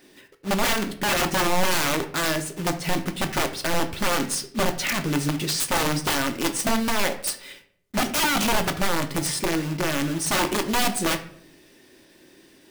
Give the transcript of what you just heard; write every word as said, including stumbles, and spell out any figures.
won't be ideal now as the temperature drops and the plant's metabolism just slows down. It's not, the engine of the plant is slowing down, and so it needs a